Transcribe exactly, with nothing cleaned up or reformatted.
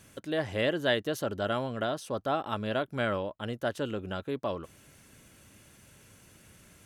तांतल्या हेर जायत्या सरदारांवांगडा स्वता आमेराक मेळ्ळो आनी ताच्या लग्नाकय पावलो.